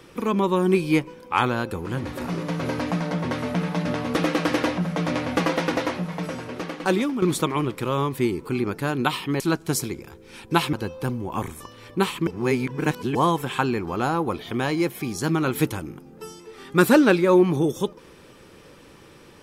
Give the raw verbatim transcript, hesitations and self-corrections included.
رمضانية على قول المثل. اليوم المستمعون الكرام في كل مكان نحمد للتسلية، نحمد الدم وأرض، نحمد ويبرة واضحة للولاء والحماية في زمن الفتن. مثلنا اليوم هو خط